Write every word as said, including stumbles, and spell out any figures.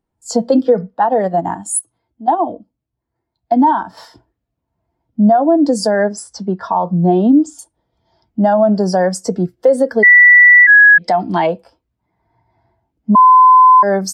to think you're better than us. No, enough. No one deserves to be called names. No one deserves to be physically don't like. No one deserves